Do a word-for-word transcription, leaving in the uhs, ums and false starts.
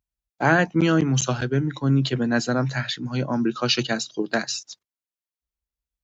بعد میای مصاحبه میکنی که به نظرم تحریمهای آمریکا شکست خورده است.